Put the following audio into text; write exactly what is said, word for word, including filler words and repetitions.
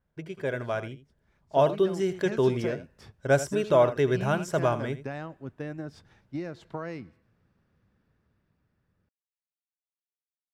ਕਰਨ ਵਾਰੀ ਔਰਤुनि जी हिक टोलीअ रस्मी तौर ते विधान सभा में